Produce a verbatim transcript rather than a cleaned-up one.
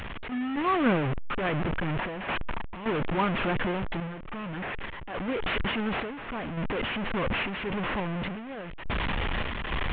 "Tomorrow!" cried the Princess, all at once recollecting her promise, at which she was so frightened that she thought she should have fallen to the earth.